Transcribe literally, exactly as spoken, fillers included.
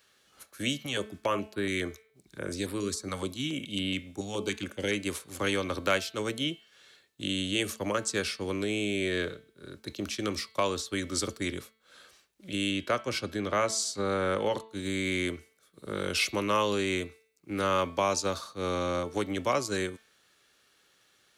В квітні окупанти з'явилися на воді, і було декілька рейдів в районах дач на воді. І є інформація, що вони таким чином шукали своїх дезертирів. І також один раз орки шмонали на базах, водні бази.